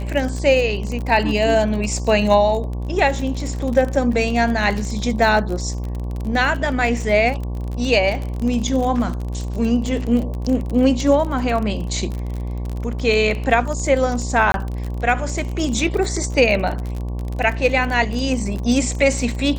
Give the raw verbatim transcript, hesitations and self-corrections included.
francês, italiano, espanhol, e a gente estuda também análise de dados. Nada mais é e é um idioma, um, idi- um, um, um idioma realmente. Porque para você lançar, para você pedir para o sistema para que ele analise e especifique